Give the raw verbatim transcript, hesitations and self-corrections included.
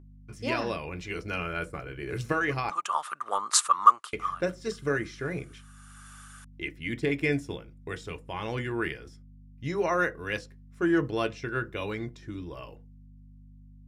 It's yeah. yellow. And she goes, no, no, that's not it either. It's very hot. Put off at once for monkey eye. That's just very strange. If you take insulin or sulfonylureas, you are at risk for your blood sugar going too low.